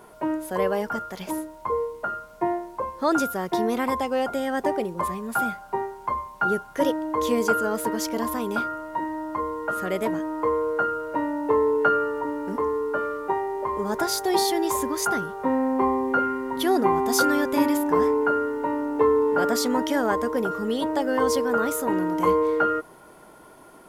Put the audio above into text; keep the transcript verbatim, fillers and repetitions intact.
それは良かったです。本日は決められたご予定は特にございません。ゆっくり休日をお過ごしくださいね。それでは。ん？私と一緒に過ごしたい？今日の私の予定ですか？私も今日は特に込み入ったご用事がないそうなので、